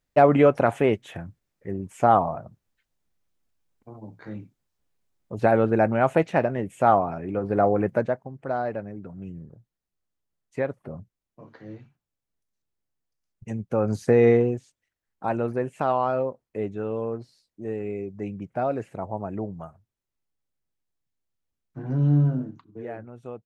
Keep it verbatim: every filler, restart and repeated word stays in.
abrió otra fecha, el sábado. Ok. O sea, los de la nueva fecha eran el sábado y los de la boleta ya comprada eran el domingo, ¿cierto? Ok. Entonces, a los del sábado, ellos eh, de invitado les trajo a Maluma. Mm, Y a ve. nosotros